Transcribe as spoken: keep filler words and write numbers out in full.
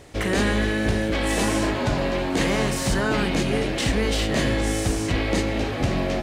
'Cause they're so nutritious.